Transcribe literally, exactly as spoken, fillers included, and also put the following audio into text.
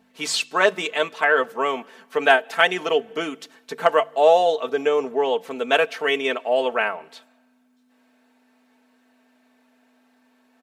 He spread the empire of Rome from that tiny little boot to cover all of the known world, from the Mediterranean all around.